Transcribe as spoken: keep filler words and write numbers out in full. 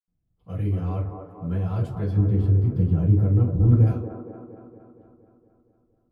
ارے یار، میں آج پریزنٹیشن کی تیاری کرنا بھول گیا۔